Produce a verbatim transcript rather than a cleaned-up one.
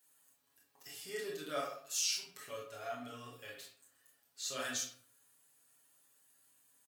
hele det der subplot, der er med, at så er hans